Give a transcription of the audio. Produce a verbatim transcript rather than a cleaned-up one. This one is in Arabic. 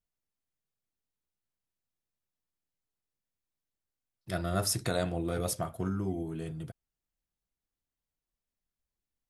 يعني انا نفس الكلام والله، بسمع كله لان